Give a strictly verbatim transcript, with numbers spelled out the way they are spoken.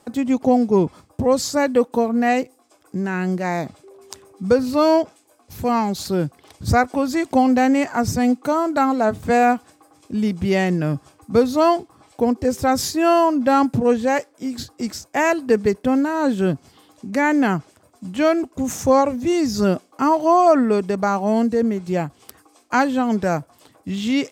du Congo, procès de Corneille Nangaa. Besançon, France. Sarkozy condamné à cinq ans dans l'affaire libyenne. Besançon, contestation d'un projet X X L de bétonnage. Ghana, John Kufuor vise un rôle de baron des médias. Agenda, J